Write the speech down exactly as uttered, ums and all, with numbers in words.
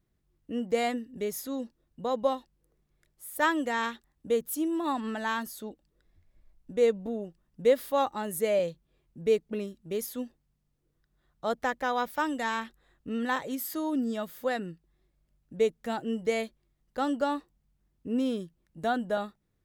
Ndem besu bobo, sanga betimon mlansu, bebu befo onze bekpli besu. Otakawafanga mla isu nionfuem bekan nde kangan ni dandan